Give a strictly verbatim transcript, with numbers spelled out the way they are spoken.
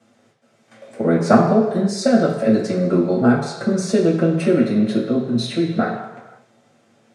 For example, instead of editing Google Maps, consider contributing to OpenStreetMap.